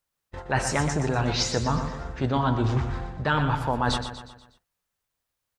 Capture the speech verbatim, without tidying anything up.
La science de l'enrichissement, je donne rendez-vous dans ma formation.